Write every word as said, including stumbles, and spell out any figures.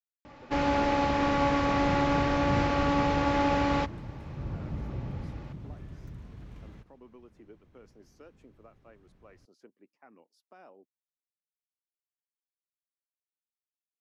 Probability that the person is searching for that famous place and simply cannot spell